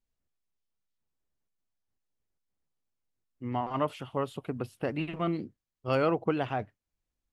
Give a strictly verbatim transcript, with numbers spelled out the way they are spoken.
ما اعرفش حوار السوكت، بس تقريبا غيروا كل حاجه.